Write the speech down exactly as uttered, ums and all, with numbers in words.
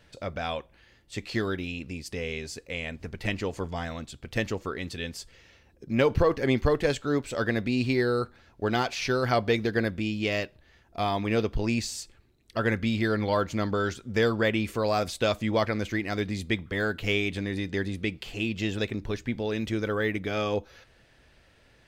about security these days and the potential for violence, the potential for incidents. No pro. I mean, protest groups are going to be here. We're not sure how big they're going to be yet. Um, we know the police are going to be here in large numbers. They're ready for a lot of stuff. You walk down the street now, there's these big barricades and there's, there's these big cages where they can push people into that are ready to go.